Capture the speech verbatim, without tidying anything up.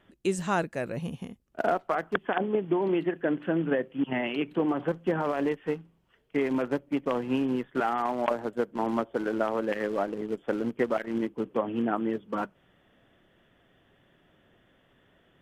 इजहार कर रहे हैं? पाकिस्तान में दो मेजर कंसर्न रहती हैं। एक तो मजहब के हवाले से कि मजहब की तौहीन, इस्लाम और हजरत मोहम्मद सल्लल्लाहु अलैहि वसल्लम के बारे में कोई तौहीन आमेज बात